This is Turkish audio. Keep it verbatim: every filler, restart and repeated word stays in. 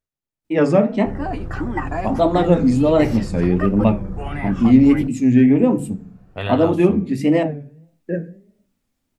yazarken adamlardan izin alarak mesaj yazıyorum. Bak hani iyi niyetli düşünceyi görüyor musun? Helal Adamı diyorum olsun. ki seni